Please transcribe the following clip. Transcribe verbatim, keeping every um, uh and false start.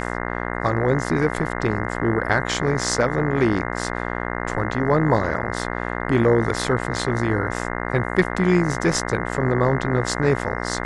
On Wednesday the fifteenth, we were actually seven leagues, twenty-one miles, below the surface of the earth, and fifty leagues distant from the mountain of Snæfellsnes,